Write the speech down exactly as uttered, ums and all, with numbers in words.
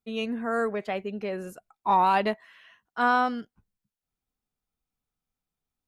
being her, which I think is odd. Um,